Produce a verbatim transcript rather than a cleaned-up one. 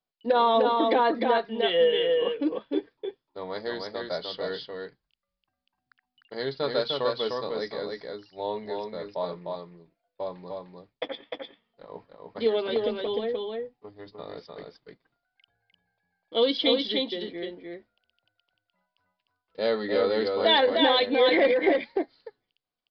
No, no, God, God, no. No, no my hair's no, my not hair's that not short. short. My hair's not, my hair's that, not short, that short, but it's not like, like as long, long as that bottom, bottom, bottom, bottom lip. No, no. You want like a controller? controller? My hair's not, it's not that big. Always change it to ginger. There we go, there there's my That's not your hair.